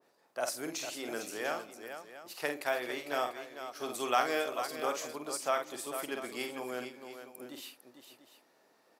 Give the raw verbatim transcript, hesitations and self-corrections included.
Das wünsche ich Ihnen sehr. Ich kenne Kai Wegner schon so lange aus dem Deutschen Bundestag durch so viele Begegnungen und ich